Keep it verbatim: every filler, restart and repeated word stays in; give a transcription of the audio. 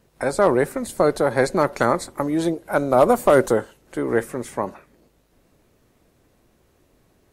As our reference photo has no clouds, I'm using another photo to reference from.